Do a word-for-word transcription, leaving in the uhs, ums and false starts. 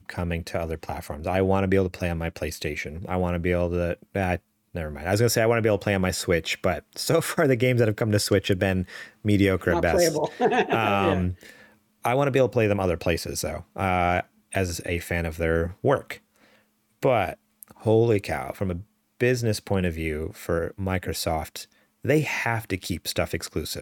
coming to other platforms. I want to be able to play on my PlayStation. I want to be able to, uh, never mind. I was going to say I want to be able to play on my Switch, but so far the games that have come to Switch have been mediocre at best. um, yeah. I want to be able to play them other places though, uh, as a fan of their work. But holy cow, from a business point of view for Microsoft, they have to keep stuff exclusive.